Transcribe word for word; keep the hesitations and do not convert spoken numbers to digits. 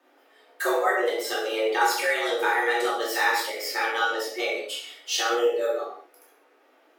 Coordinates of the industrial environmental disasters found on this page, shown in Google.